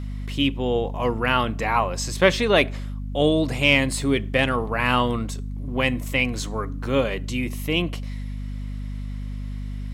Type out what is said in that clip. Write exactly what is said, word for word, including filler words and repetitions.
people around Dallas, especially like old hands who had been around when things were good. Do you think